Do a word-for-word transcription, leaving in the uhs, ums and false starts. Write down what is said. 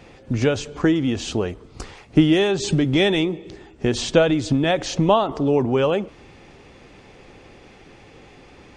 just previously. He is beginning his studies next month, Lord willing.